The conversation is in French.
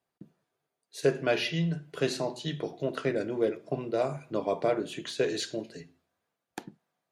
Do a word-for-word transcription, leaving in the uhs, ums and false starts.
Cette machine, pressentie pour contrer la nouvelle Honda, n'aura pas le succès escompté.